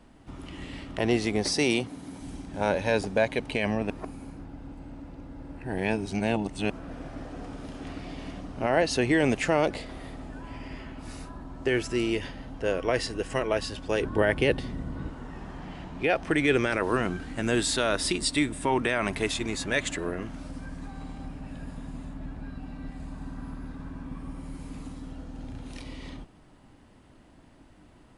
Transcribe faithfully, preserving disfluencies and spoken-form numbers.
And as you can see, uh, it has the backup camera. There it is, nailed it. Alright, so here in the trunk, there's the the license, the front license plate bracket. You got a pretty good amount of room, and those uh, seats do fold down in case you need some extra room.